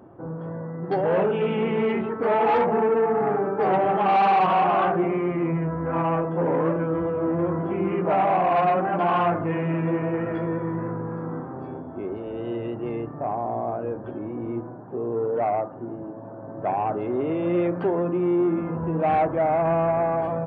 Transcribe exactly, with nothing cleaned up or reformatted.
দাঁড়ে করিস রাজা।